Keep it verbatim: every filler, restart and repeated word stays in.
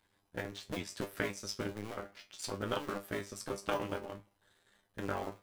and these two faces will be merged, so the number of faces goes down by one. And now